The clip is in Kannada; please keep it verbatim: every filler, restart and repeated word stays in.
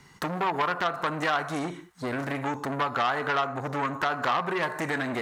ತುಂಬಾ ಒರಟಾದ ಪಂದ್ಯ ಆಗಿ ಎಲ್ರಿಗೂ ತುಂಬಾ ಗಾಯಗಳಾಗಬಹುದು ಅಂತ ಗಾಬರಿ ಆಗ್ತಿದೆ ನಂಗೆ.